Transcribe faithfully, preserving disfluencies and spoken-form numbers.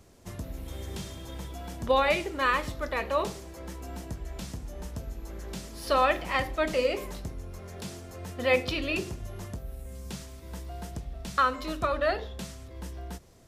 boiled mashed potato, salt as per taste, red chili, amchur powder,